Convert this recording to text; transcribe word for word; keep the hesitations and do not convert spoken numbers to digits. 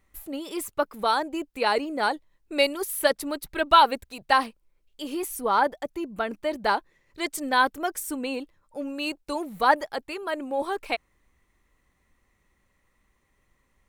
Chef ਨੇ ਇਸ ਪਕਵਾਨ ਦੀ ਤਿਆਰੀ ਨਾਲ ਮੈਨੂੰ ਸੱਚਮੁੱਚ ਪ੍ਰਭਾਵਿਤ ਕੀਤਾ ਹੈ। ਇਹ ਸੁਆਦ ਅਤੇ ਬਣਤਰ ਦਾ ਰਚਨਾਤਮਕ ਸੁਮੇਲ ਉਮੀਦ ਤੋਂ ਵੱਧ ਅਤੇ ਮਨਮੋਹਕ ਹੈ।